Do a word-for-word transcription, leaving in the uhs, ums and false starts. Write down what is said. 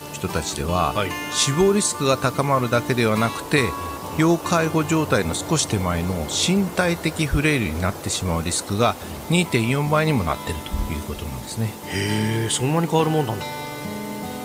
人たちでは、はい、死亡リスクが高まるだけではなくて要介護状態の少し手前の身体的フレイルになってしまうリスクが にてんよん 倍にもなっているということなんですね。へー、そんなに変わるもんなんだ。